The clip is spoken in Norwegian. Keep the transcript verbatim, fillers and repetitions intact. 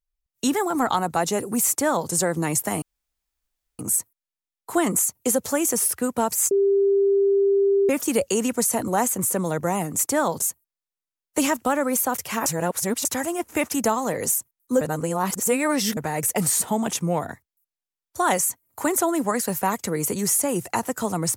Even when we're on a budget, we still deserve nice things. Quince is a place to scoop up fifty to eighty percent less than similar brands, stills. They have buttery soft cashmere soups starting at fifty dollars. Literally last zero sugar bags and so much more. Plus, Quince only works with factories that use safe, ethical, and responsible